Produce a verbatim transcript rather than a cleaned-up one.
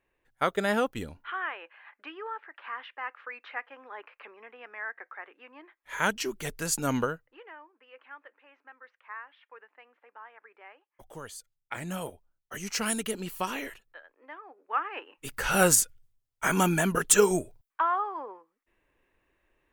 How can I help you? Hi, do you offer cashback-free checking like Community America Credit Union? How'd you get this number? You know, the account that pays members cash for the things they buy every day. Of course, I know. Are you trying to get me fired? Uh, no, why? Because I'm a member too.